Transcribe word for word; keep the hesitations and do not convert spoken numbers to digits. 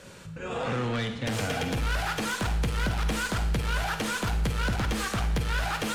รวยจ้า